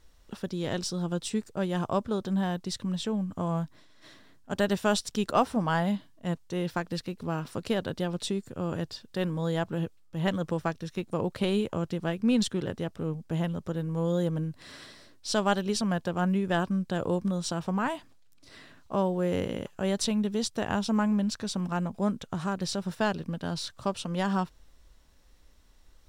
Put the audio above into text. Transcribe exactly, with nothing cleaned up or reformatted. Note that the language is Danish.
fordi jeg altid har været tyk, og jeg har oplevet den her diskrimination, og, og da det først gik op for mig, at det faktisk ikke var forkert, at jeg var tyk, og at den måde, jeg blev behandlet på, faktisk ikke var okay, og det var ikke min skyld, at jeg blev behandlet på den måde, jamen, så var det ligesom, at der var en ny verden, der åbnede sig for mig. Og, øh, og jeg tænkte, hvis der er så mange mennesker, som render rundt og har det så forfærdeligt med deres krop, som jeg har,